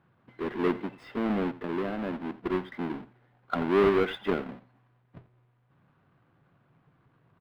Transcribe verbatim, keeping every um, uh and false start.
per l'edizione italiana di Bruce Lee a Warriors Journey.